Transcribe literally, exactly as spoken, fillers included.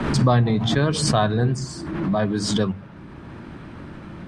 Peace by nature, silence by wisdom.